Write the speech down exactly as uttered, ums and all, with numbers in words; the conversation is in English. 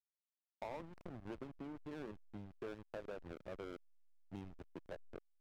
all you can really do here is be very tight on your other means of protection.